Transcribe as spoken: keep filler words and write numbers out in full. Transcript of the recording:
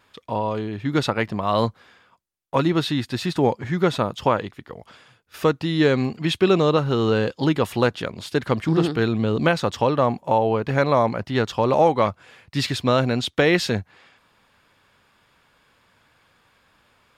og øh, hygger sig rigtig meget. Og lige præcis det sidste ord, hygger sig, tror jeg ikke, vi går. Fordi øh, vi spillede noget, der hed øh, League of Legends. Det er et computerspil mm-hmm. med masser af trolddom, og øh, det handler om, at de her trolde orker, de skal smadre hinandens base.